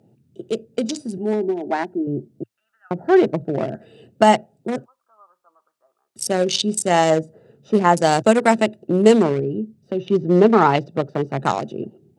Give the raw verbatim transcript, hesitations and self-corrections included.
it, it just is more and more wacky. I've heard it before, but let's go over some of her statements. So she says she has a photographic memory, so she's memorized books on psychology.